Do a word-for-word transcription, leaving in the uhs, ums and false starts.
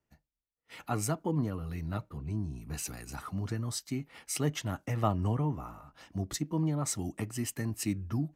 A zapomněl-li na to nyní ve své zachmuřenosti, slečna Eva Norová mu připomněla svou existenci důkazem